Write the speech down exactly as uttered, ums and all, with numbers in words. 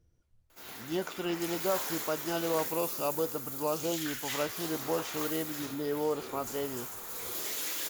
некоторые делегации подняли вопрос об этом предложении и попросили больше времени для его рассмотрения